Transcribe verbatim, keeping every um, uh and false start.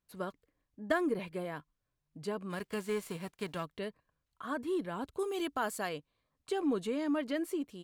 اس وقت دنگ رہ گیا جب مرکزِ صحت کے ڈاکٹر آدھی رات کو میرے پاس آئے جب مجھے ایمرجنسی تھی۔